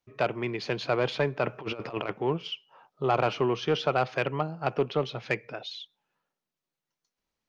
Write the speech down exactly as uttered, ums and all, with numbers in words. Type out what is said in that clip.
termini sense haver-se interposat el recurs, la resolució serà ferma a tots els efectes.